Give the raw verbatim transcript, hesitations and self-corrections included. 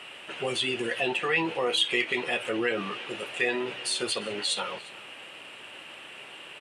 was either entering or escaping at the rim with a thin, sizzling sound.